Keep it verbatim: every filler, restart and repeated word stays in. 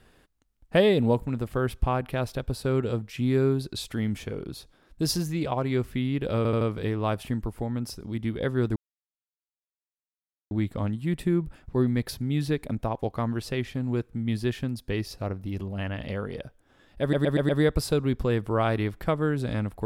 Hey, and welcome to the first podcast episode of Geo's Stream Shows. This is the audio feed of a live stream performance that we do every other week on YouTube, where we mix music and thoughtful conversation with musicians based out of the Atlanta area. Every, every, every episode we play a variety of covers and, of course,